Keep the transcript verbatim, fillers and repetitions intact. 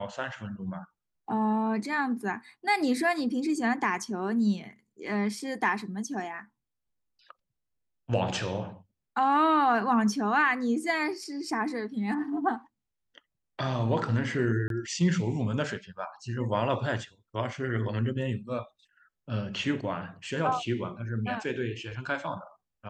哦，三十分钟吧。哦，这样子啊。那你说你平时喜欢打球，你呃是打什么球呀？网球哦，网球啊，你现在是啥水平啊？啊，我可能是新手入门的水平吧。其实玩了不太久，主要是我们这边有个呃体育馆，学校体育馆，它是免费对学生开放的。